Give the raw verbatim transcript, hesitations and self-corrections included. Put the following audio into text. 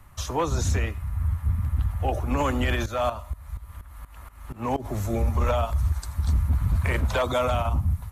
sobozese okunoonyereza n'okuvumbula eddagala